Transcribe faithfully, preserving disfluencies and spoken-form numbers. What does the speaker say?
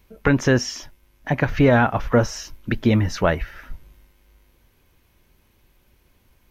Princess Agafia of Rus became his wife.